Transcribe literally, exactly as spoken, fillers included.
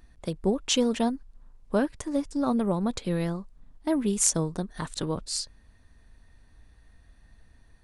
They bought children, worked a little on the raw material, and resold them afterwards.